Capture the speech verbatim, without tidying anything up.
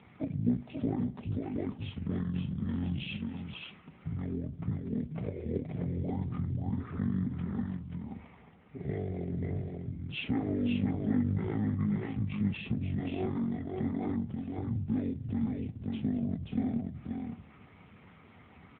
Looks like light's lane is, is no appeal alcohol um, so, so then having a system that I, that I, that I built, built, to, to, to